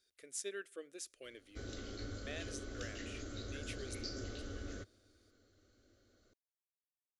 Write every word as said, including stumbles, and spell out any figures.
Considered from this point of view, man is the branch, nature is the root.